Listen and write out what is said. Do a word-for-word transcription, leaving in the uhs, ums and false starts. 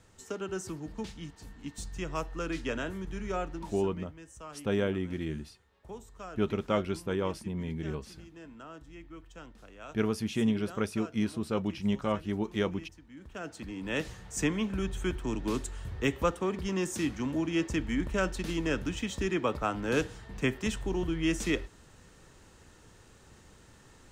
Uluslararası Hukuk İçtihatları Genel Müdür Yardımcısı Холодно. Стояли и грелись. Петр также стоял с ними и грелся. Первосвященник же спросил Иисуса об учениках его и об учениках. Semih Lütfü Turgut, Ekvator Ginesi Cumhuriyeti Büyükelçiliğine Dışişleri Bakanlığı Teftiş Kurulu üyesi